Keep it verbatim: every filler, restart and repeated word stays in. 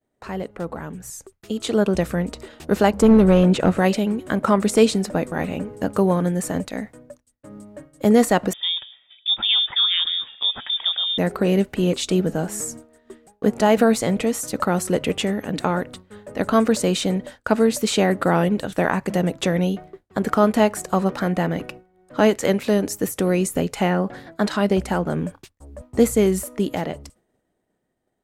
pilot programs, each a little different, reflecting the range of writing and conversations about writing that go on in the centre. In this episode, their creative PhD with us. With diverse interests across literature and art, their conversation covers the shared ground of their academic journey and the context of a pandemic, how it's influenced the stories they tell and how they tell them. This is The Edit.